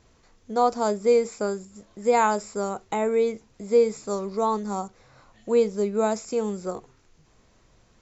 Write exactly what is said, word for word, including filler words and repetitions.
Not this, there's every this wrong with your things.